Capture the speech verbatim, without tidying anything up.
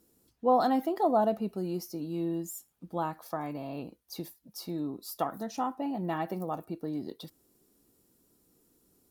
Well, and I think a lot of people used to use Black Friday to to start their shopping, and now I think a lot of people use it to